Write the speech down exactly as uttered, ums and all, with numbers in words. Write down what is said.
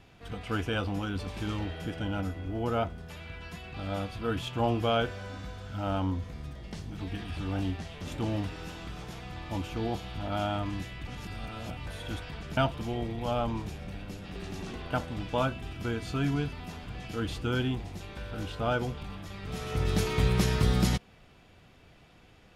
It's got three thousand litres of fuel, fifteen hundred of water. Uh, it's a very strong boat. Um, it'll get you through any storm on shore. Um, uh, it's just comfortable, um, comfortable boat to be at sea with. Very sturdy, very stable.